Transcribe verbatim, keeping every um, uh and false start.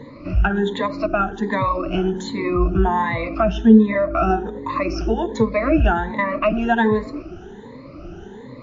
I was just about to go into my freshman year of high school, so very young, and I knew that I was